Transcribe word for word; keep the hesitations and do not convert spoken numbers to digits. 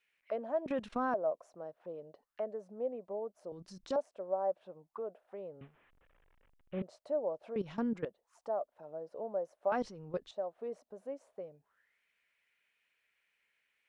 An hundred firelocks, my friend, and as many broadswords just arrived from good friends, and two or three hundred stout fellows almost fighting which shall first possess them.